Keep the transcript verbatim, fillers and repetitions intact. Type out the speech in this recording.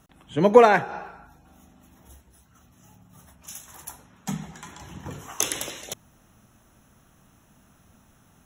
什么过来？